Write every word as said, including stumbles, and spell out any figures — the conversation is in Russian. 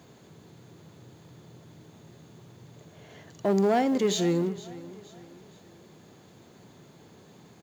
онлайн режим